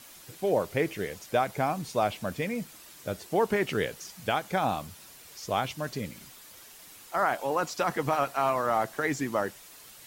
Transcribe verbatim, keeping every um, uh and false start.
four patriots dot com slash martini. That's four patriots dot com slash martini. All right, well, let's talk about our uh, crazy mark.